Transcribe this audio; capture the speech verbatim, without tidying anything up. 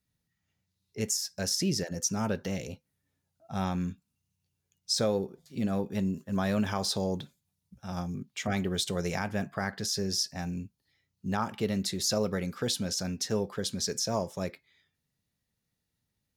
It's a season. It's not a day. Um, so, you know, in, in my own household, um, trying to restore the Advent practices and not get into celebrating Christmas until Christmas itself. Like,